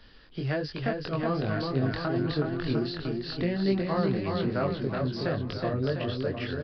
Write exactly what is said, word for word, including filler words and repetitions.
He has he kept has, among us in times of peace standing armies without the consent of our legislature.